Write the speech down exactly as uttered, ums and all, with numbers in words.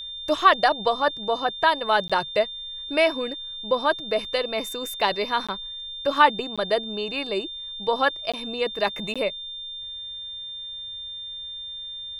ਤੁਹਾਡਾ ਬਹੁਤ ਬਹੁਤ ਧੰਨਵਾਦ, ਡਾਕਟਰ! ਮੈਂ ਹੁਣ ਬਹੁਤ ਬਿਹਤਰ ਮਹਿਸੂਸ ਕਰ ਰਿਹਾ ਹਾਂ। ਤੁਹਾਡੀ ਮਦਦ ਮੇਰੇ ਲਈ ਬਹੁਤ ਅਹਿਮੀਅਤ ਰੱਖਦੀ ਹੈ।